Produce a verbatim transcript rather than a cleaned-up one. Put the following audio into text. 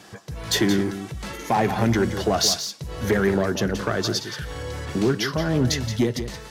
to five hundred plus very large enterprises. We're trying to get